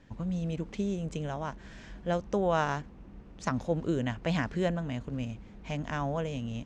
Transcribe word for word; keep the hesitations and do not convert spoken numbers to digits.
ก็มีมีทุกที่จริงๆแล้วอ่ะแล้วตัวสังคมอื่นอ่ะไปหาเพื่อนบ้างไหมคุณเมย์แฮงเอาท์อะไรอย่างงี้